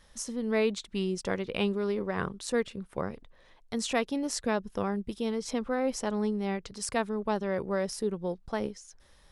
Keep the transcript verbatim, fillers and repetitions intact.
The enraged bees darted angrily around, searching for it, and striking the scrub thorn began a temporary settling there to discover whether it were a suitable place.